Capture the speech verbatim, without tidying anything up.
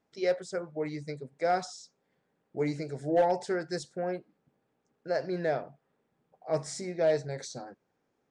the episode? What do you think of Gus? What do you think of Walter at this point? Let me know. I'll see you guys next time.